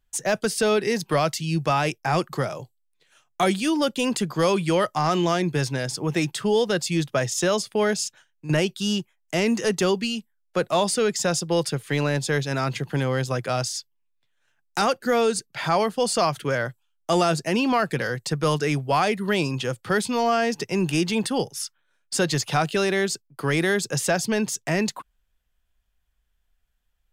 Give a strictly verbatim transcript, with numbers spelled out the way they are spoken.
This episode is brought to you by Outgrow. Are you looking to grow your online business with a tool that's used by Salesforce, Nike, and Adobe, but also accessible to freelancers and entrepreneurs like us? Outgrow's powerful software allows any marketer to build a wide range of personalized, engaging tools, such as calculators, graders, assessments, and